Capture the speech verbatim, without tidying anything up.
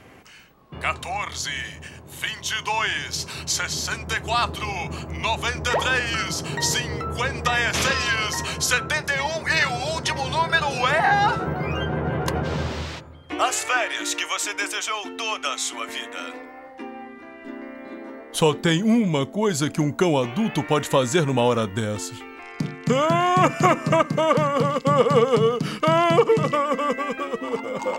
quatorze, vinte e dois, sessenta e quatro, noventa e três, cinquenta e seis, setenta e um e o último número é... As férias que você desejou toda a sua vida. Só tem uma coisa que um cão adulto pode fazer numa hora dessas.